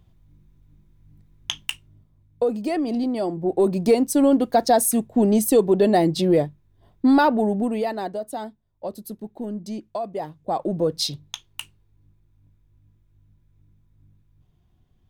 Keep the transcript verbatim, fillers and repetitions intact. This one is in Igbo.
Ogige Millennium bụ ogige ntụrụndụ kachasị ukwuu n'isi obodo Naịjirịa. Mma gburugburu ya na-adọta ọtụtụ puku ndị ọbịa kwa ụbọchị.